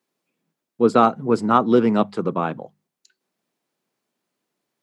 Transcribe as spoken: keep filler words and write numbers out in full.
was not, was not living up to the Bible.